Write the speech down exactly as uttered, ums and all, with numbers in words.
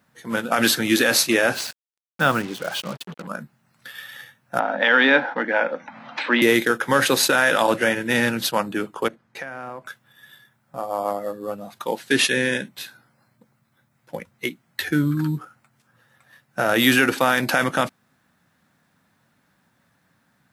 I'm just going to use S C S. No, I'm going to use rational. I changed my mind. Uh, area, we got a three acre commercial site, all draining in. I just want to do a quick calc. Uh, runoff coefficient, zero point eight two. Uh, user defined time of confirmation.